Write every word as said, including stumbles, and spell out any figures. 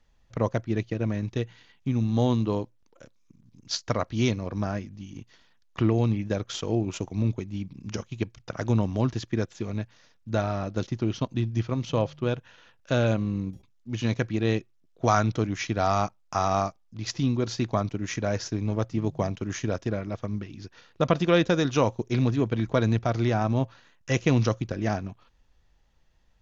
però capire chiaramente in un mondo strapieno ormai di cloni di Dark Souls o comunque di giochi che traggono molta ispirazione da, dal titolo di, di From Software, um, bisogna capire quanto riuscirà a distinguersi, quanto riuscirà a essere innovativo, quanto riuscirà a tirare la fanbase. La particolarità del gioco e il motivo per il quale ne parliamo è che è un gioco italiano.